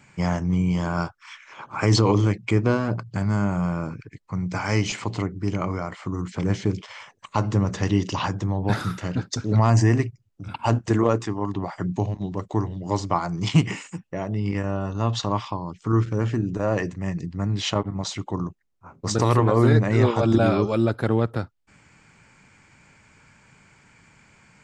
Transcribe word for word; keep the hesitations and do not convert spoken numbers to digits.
يعني آه، عايز اقول لك كده، انا كنت عايش فتره كبيره قوي على الفول والفلافل لحد ما اتهريت، لحد ما بطني اتهرت، ومع ذلك لحد دلوقتي برضو بحبهم وباكلهم غصب عني. يعني آه، لا بصراحه الفول والفلافل ده ادمان ادمان للشعب المصري كله. بس بستغرب قوي من مزاج اي حد ولا بيقول. ولا كروته؟